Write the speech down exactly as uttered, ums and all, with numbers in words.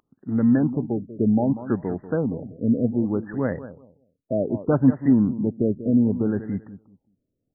lamentable, demonstrable failure in every which way. Uh, it doesn't seem that there's any ability to,